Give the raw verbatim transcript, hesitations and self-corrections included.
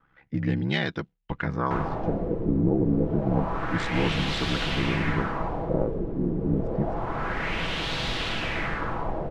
И для меня это показалось новым, неожиданным и сложным, особенно когда я увидел